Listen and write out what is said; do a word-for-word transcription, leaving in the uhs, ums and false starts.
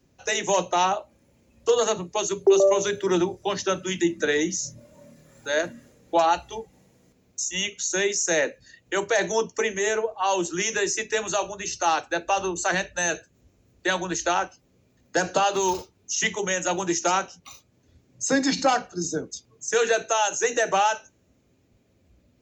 e votar todas as proposituras constantes do item três, certo? quatro, cinco, seis, sete. Eu pergunto primeiro aos líderes se temos algum destaque. Deputado Sargento Neto, tem algum destaque? Deputado Chico Mendes, algum destaque? Sem destaque, presidente. Senhores deputados, em debate.